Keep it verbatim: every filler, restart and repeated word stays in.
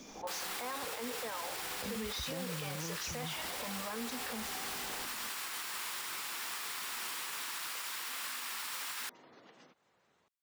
was L and L to resume in succession and run to complete.